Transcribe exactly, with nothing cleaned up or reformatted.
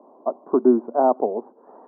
produce apples.